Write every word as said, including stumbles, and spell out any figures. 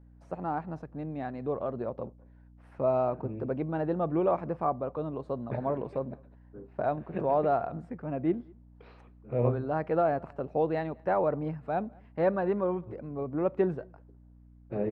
بس احنا احنا ساكنين يعني دور ارضي يعتبر، فكنت بجيب مناديل مبلوله واحدفها على البلكونه اللي قصادنا، العماره اللي قصادنا، فاهم؟ كنت بقعد امسك مناديل وبالله كده يعني تحت الحوض يعني وبتاع وارميها، فاهم؟ هي المناديل مبلوله بتلزق،